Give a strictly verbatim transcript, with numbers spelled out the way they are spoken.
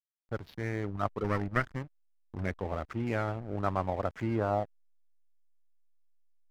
hacerse una prueba de imagen, una ecografía, una mamografía,